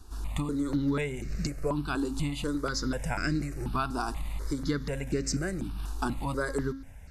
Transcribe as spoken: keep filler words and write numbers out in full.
Tony Nweye, the Punk allegations by Senator Andy Obada, he gave delegates money and other